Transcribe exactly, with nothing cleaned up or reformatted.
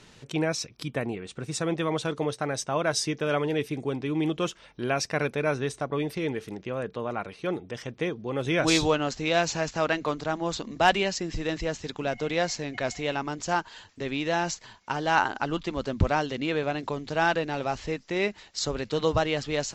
Máquinas quitanieves. Precisamente vamos a ver cómo están hasta ahora, siete de la mañana y cincuenta y un minutos, las carreteras de esta provincia y en definitiva de toda la región. D G T, buenos días. Muy buenos días. A esta hora encontramos varias incidencias circulatorias en Castilla-La Mancha debidas a la, al último temporal de nieve. Van a encontrar en Albacete, sobre todo, varias vías